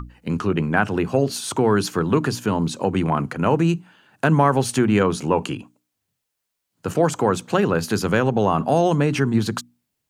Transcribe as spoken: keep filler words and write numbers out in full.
including Natalie Holt's scores for Lucasfilm's Obi-Wan Kenobi and Marvel Studios' Loki. The Four Scores playlist is available on all major music